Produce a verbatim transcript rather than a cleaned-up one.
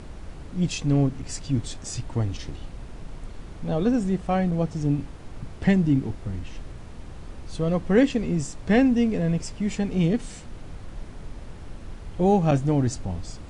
each node executes sequentially. Now let us define what is a pending operation. So an operation is pending in an execution if O has no response.